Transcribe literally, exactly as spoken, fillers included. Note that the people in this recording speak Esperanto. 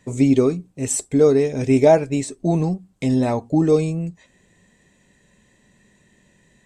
Viroj esplore rigardis unu en la okulojn.